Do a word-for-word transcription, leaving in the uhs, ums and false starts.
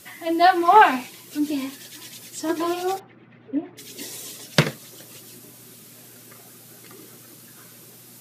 And then more. Okay. So tayo. Yeah.